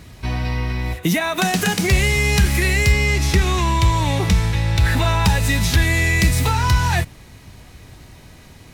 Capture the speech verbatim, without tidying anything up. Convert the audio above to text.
Я в этот мир кричу, хватит жить.